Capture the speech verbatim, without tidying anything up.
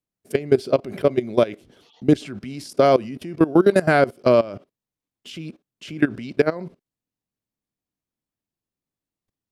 famous up and coming like Mister Beast style YouTuber. We're gonna have uh cheat cheater beatdown.